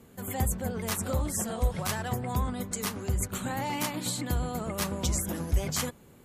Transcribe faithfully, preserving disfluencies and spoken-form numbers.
But let's go slow. What I don't wanna do is crash, no. Just know that you're